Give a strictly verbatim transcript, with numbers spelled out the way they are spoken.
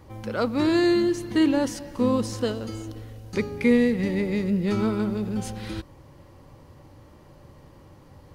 través de las cosas pequeñas.